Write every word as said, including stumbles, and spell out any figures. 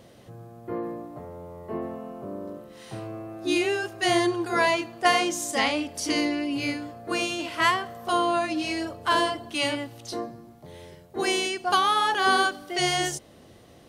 You've been great, they say to you. We have for you a gift. We bought a fizz